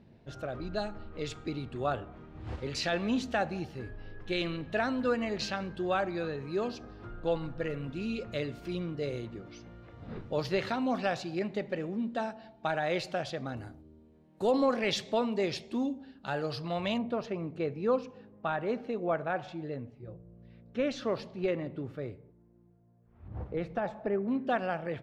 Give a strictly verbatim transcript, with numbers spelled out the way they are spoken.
Nuestra vida espiritual. El salmista dice que entrando en el santuario de Dios comprendí el fin de ellos. Os dejamos la siguiente pregunta para esta semana. ¿Cómo respondes tú a los momentos en que Dios parece guardar silencio? ¿Qué sostiene tu fe? Estas preguntas las